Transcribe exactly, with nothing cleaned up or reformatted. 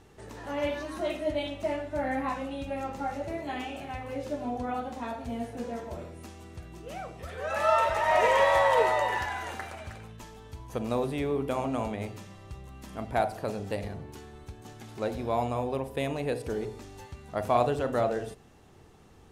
I'd just like to thank them for having me be a part of their night, and I wish them a world of happiness with their boys. For those of you who don't know me, I'm Pat's cousin Dan. To let you all know a little family history, our fathers are brothers.